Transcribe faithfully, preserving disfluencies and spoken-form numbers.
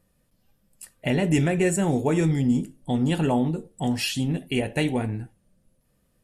Elle a des magasins au Royaume-Uni, en Irlande, en Chine et à Taïwan.